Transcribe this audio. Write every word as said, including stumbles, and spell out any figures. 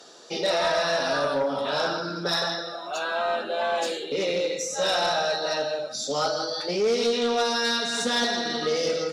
محمد عليه السلام صل وسلم